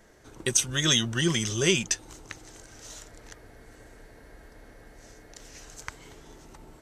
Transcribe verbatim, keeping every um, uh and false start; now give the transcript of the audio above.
It's really, really late.